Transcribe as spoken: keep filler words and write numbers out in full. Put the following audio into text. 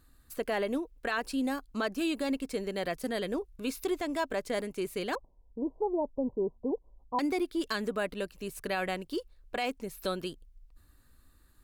పుస్తకాలను, ప్రాచీన, మధ్యయుగానికి చెందిన రచనలను విస్తృతంగా ప్రచారం చేసేలా విశ్వవ్యాప్తం చేస్తూ అందరికీ అందుబాటులోకి తీసుకురావడానికి ప్రయత్నిస్తోంది.